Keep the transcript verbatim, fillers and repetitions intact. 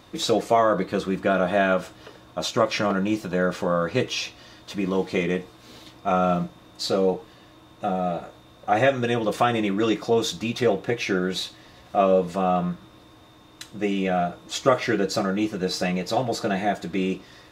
so far because we've got to have a structure underneath of there for our hitch to be located. Um, so uh, I haven't been able to find any really close detailed pictures of um, the uh, structure that's underneath of this thing. It's almost going to have to be